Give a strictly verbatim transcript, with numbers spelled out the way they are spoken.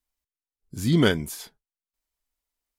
Siemens